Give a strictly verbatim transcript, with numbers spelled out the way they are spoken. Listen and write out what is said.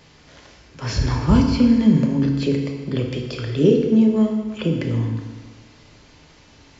познавательный мультик для пятилетнего ребенка